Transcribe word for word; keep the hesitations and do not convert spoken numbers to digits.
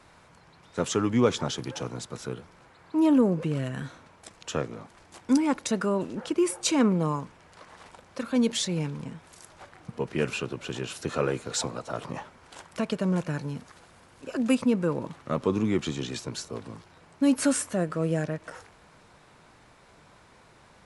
Zawsze lubiłaś nasze wieczorne spacery. Nie lubię. Czego? No jak czego? Kiedy jest ciemno. Trochę nieprzyjemnie. Po pierwsze, to przecież w tych alejkach są latarnie. Takie tam latarnie. Jakby ich nie było. A po drugie, przecież jestem z tobą. No i co z tego, Jarek?